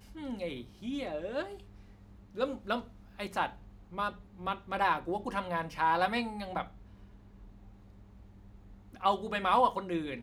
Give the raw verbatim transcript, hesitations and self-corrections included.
ไอ้เหี้ยเอ้ยแล้วแล้วไอ้สัตว์มามามาด่ากูว่ากูทำงานช้าแล้วแม่งยังแบบเอากูไปเมาส์กับคนอื่น